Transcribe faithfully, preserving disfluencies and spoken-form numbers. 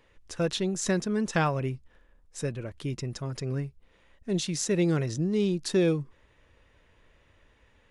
"Touching sentimentality," said Rakitin tauntingly. "And she's sitting on his knee, too."